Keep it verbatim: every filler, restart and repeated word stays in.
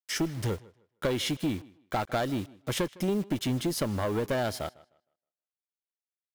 शुद्ध, कैशिकी, काकाली अशा तीन पिचींची संभाव्यताय आसा.